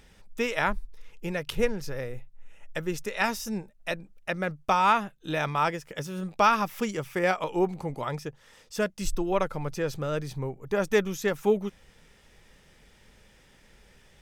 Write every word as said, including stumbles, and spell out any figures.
det er en erkendelse af, at hvis det er sådan, at, at man bare lærer markeds... Altså, hvis man bare har fri og fair og åben konkurrence, så er det de store, der kommer til at smadre de små. Og det er også det, du ser fokus...